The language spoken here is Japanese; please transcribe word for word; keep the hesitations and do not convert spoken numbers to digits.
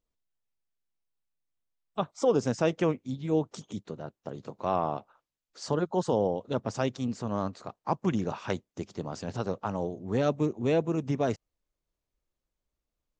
あ、そうですね。最近医療機器とだったりとか、それこそ、やっぱ最近、その、なんですか、アプリが入ってきてますよね。例えば、あの、ウェアブル、ウェアブルデバイス